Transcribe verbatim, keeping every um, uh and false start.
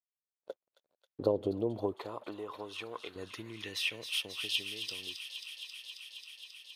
Dans de nombreux cas, l'érosion et la dénudation sont résumées dans le